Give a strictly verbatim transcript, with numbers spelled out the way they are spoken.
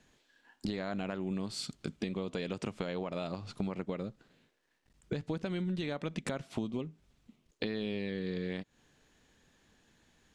Llegué a ganar algunos. Tengo todavía los trofeos ahí guardados, como recuerdo. Después también llegué a practicar fútbol. Eh,